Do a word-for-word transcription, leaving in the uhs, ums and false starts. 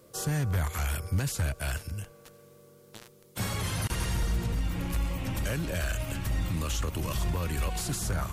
سابعة مساء. الآن نشرة أخبار رأس الساعة.